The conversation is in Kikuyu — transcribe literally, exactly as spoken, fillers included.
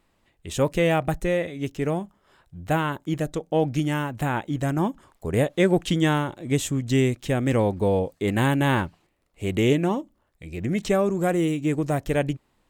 Icoke yambate gĩkĩro thaa ithatũ o nginya thaa ithano, kũrĩa ĩgũkinya gĩcunjĩ kĩa mĩrongo ĩnana. Hĩndĩ ĩno, gĩthimi kĩa ũrugarĩ gĩgũthakĩra